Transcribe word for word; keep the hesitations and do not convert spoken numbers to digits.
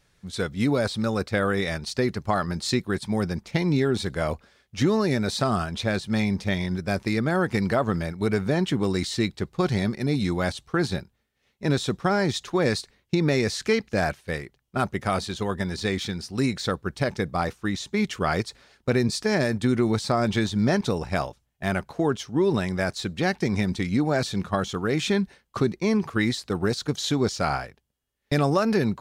of U S military and State Department secrets more than ten years ago, Julian Assange has maintained that the American government would eventually seek to put him in a U S prison. In a surprise twist, he may escape that fate, not because his organization's leaks are protected by free speech rights, but instead due to Assange's mental health and a court's ruling that subjecting him to U S incarceration could increase the risk of suicide. In a London